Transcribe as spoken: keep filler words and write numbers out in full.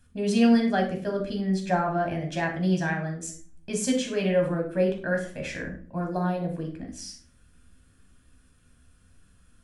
New Zealand, like the Philippines, Java, and the Japanese islands, is situated over a great earth fissure, or line of weakness.